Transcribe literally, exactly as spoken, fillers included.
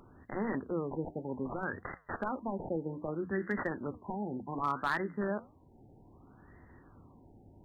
and irresistible dessert. Start by saving thirty-three percent with Payne on our body tip.